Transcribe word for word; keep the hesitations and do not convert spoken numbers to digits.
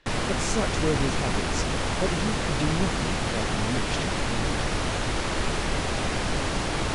but such were his habits that he could do nothing without a mixture of them.